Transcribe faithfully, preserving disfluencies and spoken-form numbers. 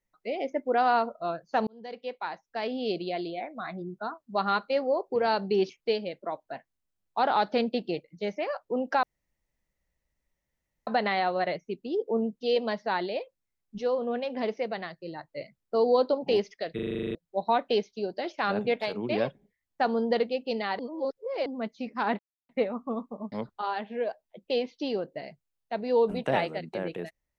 पे ऐसे पूरा अ, समुंदर के पास का ही एरिया लिया है माहिम का, वहां पे वो पूरा बेचते हैं प्रॉपर और ऑथेंटिकेट, जैसे उनका बनाया हुआ रेसिपी, उनके मसाले जो उन्होंने घर से बना के लाते हैं, तो वो तुम टेस्ट कर ओके सकते हो, बहुत टेस्टी होता है शाम यार, के टाइम जरूर पे। यार। समुंदर के किनारे वो मच्छी खा रहे हो ओ, और टेस्टी होता है, कभी वो भी बनता है ट्राई करके बनता है देखना। टेस्ट।